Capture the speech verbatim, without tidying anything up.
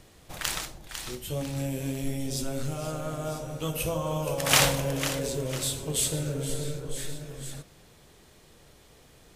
دوتا نیزه هم دوتا نیزه از حسین